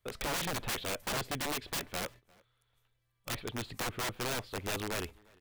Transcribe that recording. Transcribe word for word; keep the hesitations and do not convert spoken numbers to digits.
That's collision detection. I honestly didn't expect that. I expect us to go for everything else like he has already.